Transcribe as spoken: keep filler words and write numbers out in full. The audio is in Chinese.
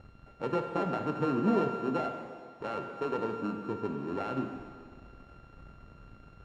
而这三百是可以落实的，哎，这个东西就是你的压力。